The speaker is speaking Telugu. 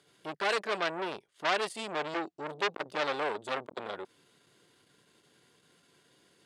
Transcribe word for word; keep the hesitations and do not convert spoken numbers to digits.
ఈ కార్యక్రమాన్ని ఫారసీ మరియు ఉర్దూ పద్యాలలో జరుపుకున్నారు.